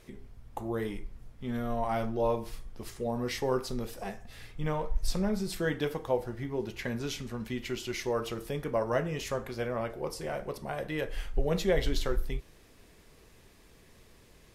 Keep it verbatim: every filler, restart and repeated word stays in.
great. You know, I love the form of shorts and the, you know, sometimes it's very difficult for people to transition from features to shorts or think about writing a short because they don't know, like, what's the, what's my idea? But once you actually start thinking